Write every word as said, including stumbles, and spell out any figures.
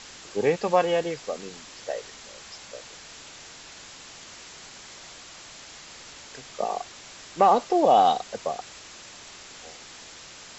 グレートバリアリーフは見に行きたいですね、とか、まあ、あとは、やっぱ、